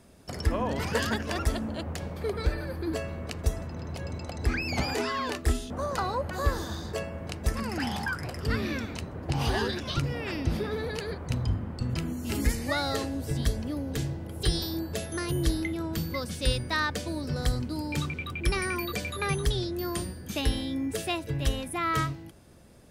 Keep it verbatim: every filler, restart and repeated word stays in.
Oh. Joãozinho, sim, maninho, você tá pulando. Não, maninho, tem certeza?